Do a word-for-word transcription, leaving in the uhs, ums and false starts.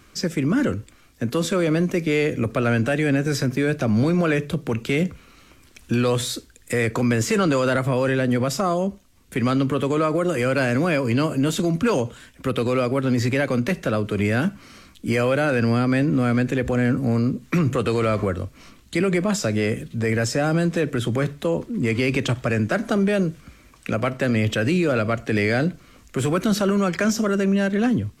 se firmaron. Entonces, obviamente que los parlamentarios en este sentido están muy molestos porque los eh, convencieron de votar a favor el año pasado, firmando un protocolo de acuerdo, y ahora de nuevo, y no, no se cumplió el protocolo de acuerdo, ni siquiera contesta la autoridad, y ahora de nuevamente, nuevamente le ponen un protocolo de acuerdo. ¿Qué es lo que pasa? Que desgraciadamente el presupuesto, y aquí hay que transparentar también la parte administrativa, la parte legal, el presupuesto en salud no alcanza para terminar el año.